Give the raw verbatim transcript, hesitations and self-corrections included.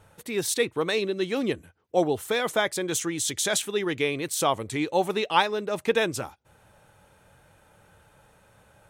fiftieth state remain in the Union? Or will Fairfax Industries successfully regain its sovereignty over the island of Cadenza?